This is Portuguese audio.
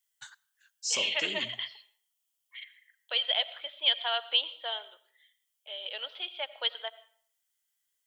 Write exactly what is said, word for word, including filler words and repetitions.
Solta aí. Pois é, porque assim, eu tava pensando, é, eu não sei se é coisa da